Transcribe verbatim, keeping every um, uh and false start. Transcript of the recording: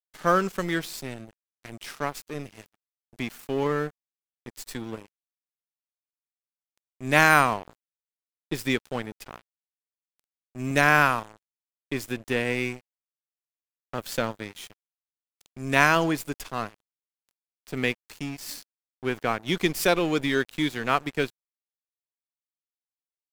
Turn from your sin and trust in him before it's too late. Now is the appointed time. Now is the day of salvation. Now is the time to make peace with God. You can settle with your accuser, not because